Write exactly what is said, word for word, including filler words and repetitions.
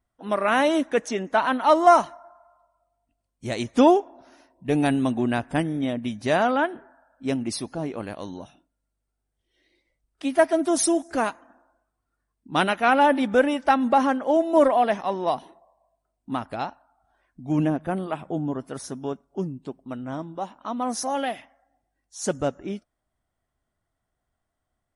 meraih kecintaan Allah, yaitu dengan menggunakannya di jalan yang disukai oleh Allah. Kita tentu suka manakala diberi tambahan umur oleh Allah, maka gunakanlah umur tersebut untuk menambah amal soleh. Sebab itu